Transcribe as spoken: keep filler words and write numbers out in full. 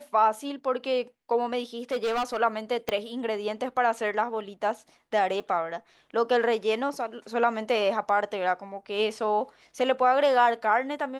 fácil porque, como me dijiste, lleva solamente tres ingredientes para hacer las bolitas de arepa, ¿verdad? Lo que el relleno sol- solamente es aparte, ¿verdad? Como queso, se le puede agregar carne también,